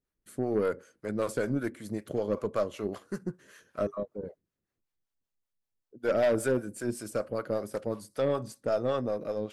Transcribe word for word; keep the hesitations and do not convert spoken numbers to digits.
Il faut, euh, maintenant, c'est à nous de cuisiner trois repas par jour. Alors, euh, de A à Z, tu sais, c'est- ça prend quand ça prend du temps, du talent. dans- Alors,